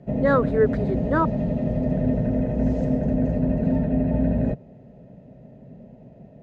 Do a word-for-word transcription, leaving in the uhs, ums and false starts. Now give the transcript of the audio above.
No, he repeated, no.